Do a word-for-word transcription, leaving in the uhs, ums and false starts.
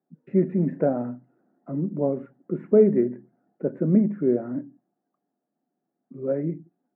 shooting star and was persuaded that a meteorite ray